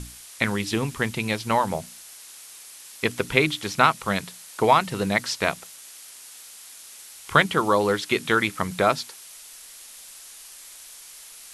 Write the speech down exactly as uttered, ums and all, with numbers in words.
and resume printing as normal. If the page does not print, go on to the next step. Printer rollers get dirty from dust,